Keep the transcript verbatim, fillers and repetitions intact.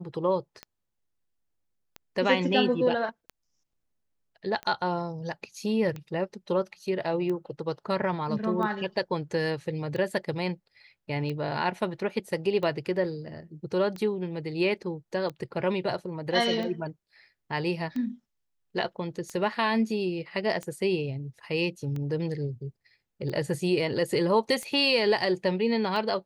بطولات تبع كسبت كام النادي بطولة بقى. بقى؟ لا آه لا كتير، لعبت بطولات كتير قوي وكنت بتكرم على برافو طول، عليكي. حتى كنت في المدرسة كمان. يعني بقى عارفة بتروحي تسجلي بعد كده ال- البطولات دي والميداليات وبتكرمي بقى في المدرسة ايوه. دايما عليها. لا كنت السباحة عندي حاجة أساسية يعني في حياتي، من ضمن ال- الأساسية الأس- اللي هو بتصحي لا التمرين النهاردة أو